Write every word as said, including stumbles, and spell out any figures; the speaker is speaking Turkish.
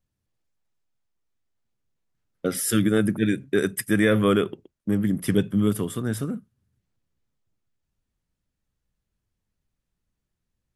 Ya sürgün ettikleri, ettikleri yer böyle ne bileyim Tibet mi olsa neyse de.